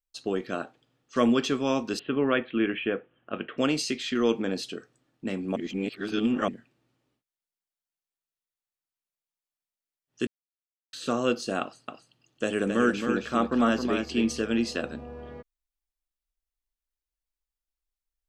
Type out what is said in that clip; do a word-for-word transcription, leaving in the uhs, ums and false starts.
boycott, from which evolved the civil rights leadership of a twenty-six-year-old minister named Martin Luther King. The Solid South that had emerged from the Compromise of eighteen seventy-seven